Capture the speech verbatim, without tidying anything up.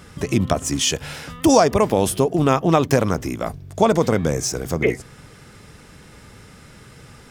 impazzisce. Tu hai proposto una, un'alternativa. Quale potrebbe essere, Fabrizio?